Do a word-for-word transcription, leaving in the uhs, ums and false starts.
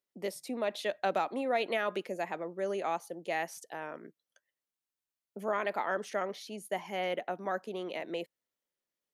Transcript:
this too much about me right now because I have a really awesome guest, um, Veronica Armstrong. She's the head of marketing at Mayfair.